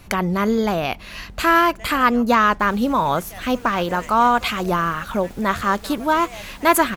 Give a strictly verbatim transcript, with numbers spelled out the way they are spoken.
กันนั่นแหละถ้าทานยาตามที่หมอให้ไปแล้วก็ทายาครบนะคะคิดว่าน่าจะ